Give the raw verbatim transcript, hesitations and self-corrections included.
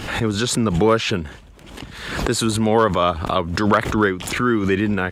It was just in the bush, and this was more of a, a direct route through. They didn't